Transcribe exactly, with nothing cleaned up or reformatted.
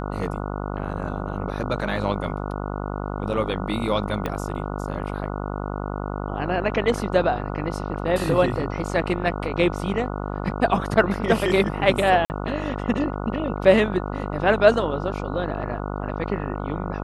هادي يعني انا انا بحبك، انا عايز اقعد جنبك. بدل هو بيجي يقعد جنبي على السرير بس ما يعملش حاجه. انا انا كان نفسي في ده بقى، انا كان نفسي في الفهم اللي هو انت تحس انك جايب زينه اكتر من انك جايب حاجه. فاهم يعني فعلا بقى ما بهزرش والله. انا انا انا فاكر يوم